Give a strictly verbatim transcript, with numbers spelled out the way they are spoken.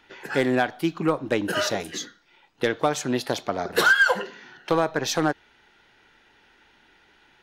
en el artículo veintiséis, del cual son estas palabras. Toda persona